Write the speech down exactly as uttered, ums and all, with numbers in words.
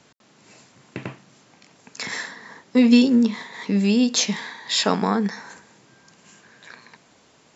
вини вичи шаман